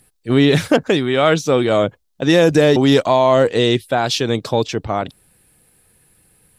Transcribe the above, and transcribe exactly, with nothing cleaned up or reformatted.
We we are still going. At the end of the day, we are a fashion and culture podcast.